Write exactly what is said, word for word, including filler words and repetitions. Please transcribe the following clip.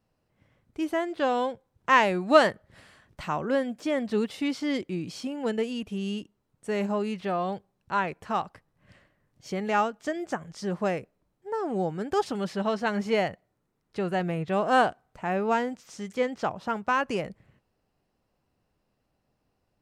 第三种，爱问，讨论建筑趋势与新闻的议题。最后一种，爱 talk， 闲聊增长智慧。那我们都什么时候上线？就在每周二台湾时间早上八点。